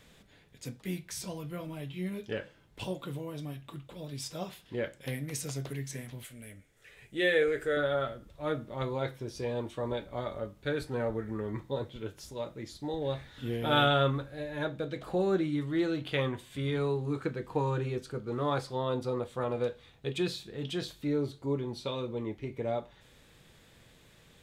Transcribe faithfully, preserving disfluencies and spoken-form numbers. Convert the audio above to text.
It's a big, solid, well-made unit. Yeah. Polk have always made good quality stuff. Yeah. And this is a good example from them. Yeah, look, uh, I I like the sound from it. I, I personally I wouldn't have minded it slightly smaller. Yeah. Um, uh, but the quality you really can feel. Look at the quality. It's got the nice lines on the front of it. It just it just feels good and solid when you pick it up.